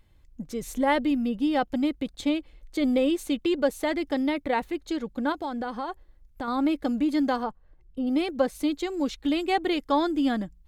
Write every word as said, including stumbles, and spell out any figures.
जिसलै बी मिगी अपने पिच्छें चेन्नई सिटी बस्सै दे कन्नै ट्रैफिक च रुकना पौंदा हा तां में कंबी जंदा हा। इ'नें बस्सें च मुश्कलें गै ब्रेकां होंदियां न।